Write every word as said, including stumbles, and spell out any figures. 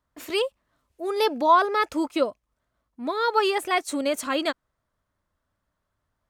Referee, उनले बलमा थुक्यो। म अब यसलाई छुने छैन।